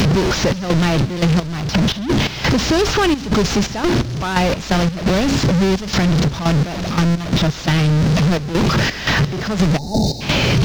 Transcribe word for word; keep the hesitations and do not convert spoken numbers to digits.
books that held my, really held my attention. The first one is The Good Sister by Sally Hepworth, who is a friend of the pod, but I'm not just saying her book because of that.